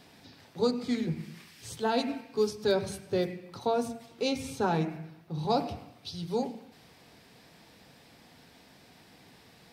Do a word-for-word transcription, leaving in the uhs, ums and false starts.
Recul, slide, coaster, step, cross et side. Rock, pivot.